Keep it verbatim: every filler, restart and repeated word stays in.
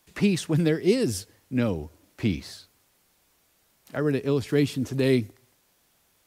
peace when there is no peace. I read an illustration today